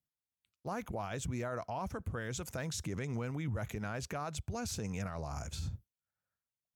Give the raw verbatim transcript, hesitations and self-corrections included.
Likewise, we are to offer prayers of thanksgiving when we recognize God's blessing in our lives.